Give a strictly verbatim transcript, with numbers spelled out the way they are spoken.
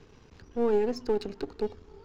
Ой, Аристотель, тук-тук.